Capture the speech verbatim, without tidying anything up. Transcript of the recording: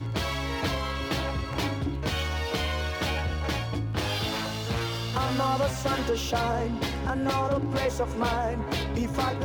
Another sun to shine, another place of mine. If I